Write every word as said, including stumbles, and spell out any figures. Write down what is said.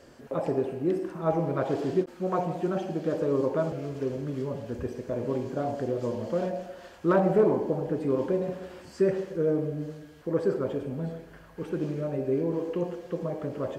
Față de sud-est, ajung în acest zi. Vom achiziționa și pe piața europeană în jur de un milion de teste care vor intra în perioada următoare. La nivelul comunității europene se um, folosesc la acest moment o sută de milioane de euro, tot, tocmai pentru acest